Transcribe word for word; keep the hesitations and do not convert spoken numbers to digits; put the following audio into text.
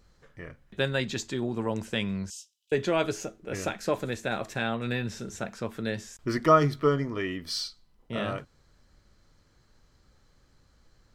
Yeah. Then they just do all the wrong things. They drive a, a yeah. saxophonist out of town, an innocent saxophonist. There's a guy who's burning leaves. Yeah. Uh,